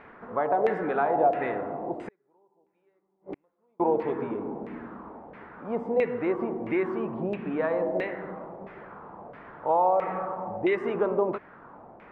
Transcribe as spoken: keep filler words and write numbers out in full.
Vitamin मिलाए जाते हैं, उससे ग्रोथ होती है, ग्रोथ होती है। इसने देसी देसी घी पिया है इसने और देसी गंदम